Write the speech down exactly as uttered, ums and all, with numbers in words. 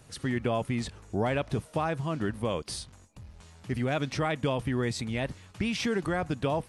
for your Dolphies, right up to five hundred votes. If you haven't tried Dolphy Racing yet, be sure to grab the Dolphy